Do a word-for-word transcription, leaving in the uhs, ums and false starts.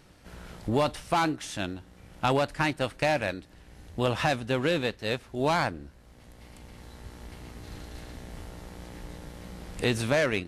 what function or what kind of current will have derivative one. It's very